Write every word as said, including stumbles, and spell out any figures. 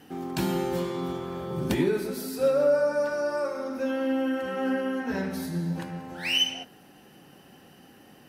There's a southern accent